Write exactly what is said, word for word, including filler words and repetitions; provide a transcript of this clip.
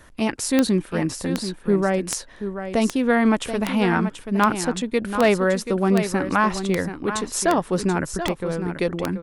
Aunt Susan, for Aunt instance, Susan, for who, instance writes, who writes, "Thank you very much for the ham. For the not ham. Such a good not flavor as the one you sent last year, which itself was not a particularly good one."